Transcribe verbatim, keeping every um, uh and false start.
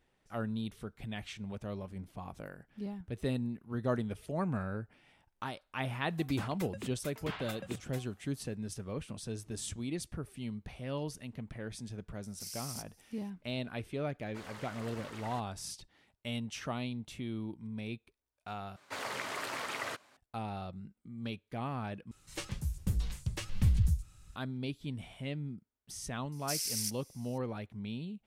our need for connection with our loving Father. Yeah. But then regarding the former, I, I had to be humbled, just like what the, the Treasure of Truth said in this devotional. It says the sweetest perfume pales in comparison to the presence of God. Yeah. And I feel like I've, I've gotten a little bit lost in trying to make uh, um, make God. I'm making him sound like and look more like me